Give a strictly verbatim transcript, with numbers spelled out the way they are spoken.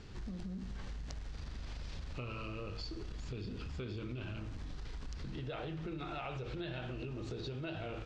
سجلناها الإذاعة، يمكن عزفناها من غير ما سجلناها